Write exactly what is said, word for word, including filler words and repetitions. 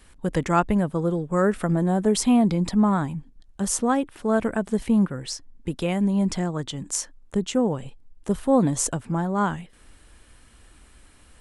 with the dropping of a little word from another's hand into mine, a slight flutter of the fingers, began the intelligence, the joy, the fullness of my life.